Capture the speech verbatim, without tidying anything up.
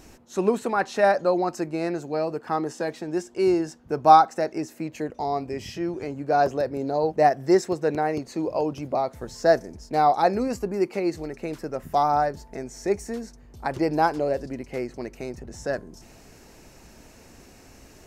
Salute to my chat, though, once again, as well, the comment section. This is the box that is featured on this shoe, and you guys let me know that this was the ninety-two O G box for sevens. Now, I knew this to be the case when it came to the fives and sixes. I did not know that to be the case when it came to the sevens.